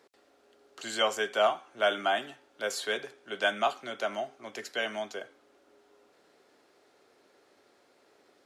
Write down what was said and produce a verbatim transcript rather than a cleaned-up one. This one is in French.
Plusieurs États, l'Allemagne, la Suède, le Danemark notamment, l'ont expérimenté.